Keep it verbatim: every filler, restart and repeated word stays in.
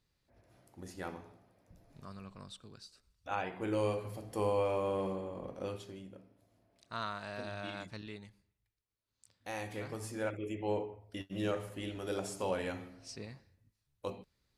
Come si chiama? No, non lo conosco questo. Dai, quello che ha fatto La Dolce Vita. Ah, eh, Fellini. Fellini. Eh, che è Ok. considerato tipo il miglior film della storia. Sì.